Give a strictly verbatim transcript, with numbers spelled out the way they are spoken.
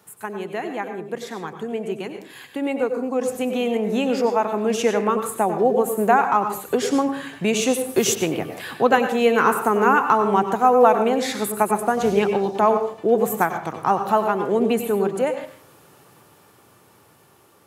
қысқан еді, яғни бір шама төмендеген. Төменгі күнкөріс деңгейінің ең жоғарғы мөлшері Маңғыстау облысында алпыс үш мың бес жүз үш теңге. Одан кейін Астана, Алматы қалалары мен Шығыс Қазақстан және Ұлытау облыстары тұр. Ал қалған он бес өңірде